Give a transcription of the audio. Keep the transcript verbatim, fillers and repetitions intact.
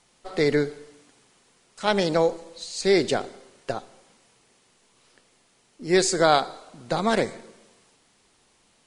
っている神の聖者だ。イエスが黙れ